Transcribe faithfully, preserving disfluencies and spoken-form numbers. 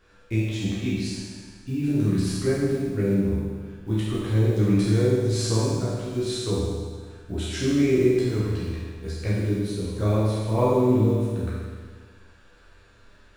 Ancient East, even the resplendent rainbow, which proclaimed the return of the sun after the storm, was truly interpreted as evidence of God's fatherly love and